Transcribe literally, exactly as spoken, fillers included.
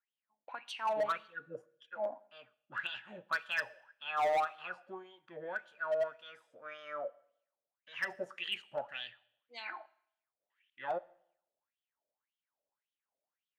Potschau. Hast du gehört, das heißt das Gerichtsportal? Ja. Ja.